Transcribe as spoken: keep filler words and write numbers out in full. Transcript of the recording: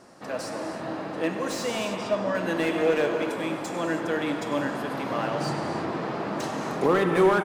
Tesla. And we're seeing somewhere in the neighborhood of between two hundred thirty and two hundred fifty miles. We're in Newark.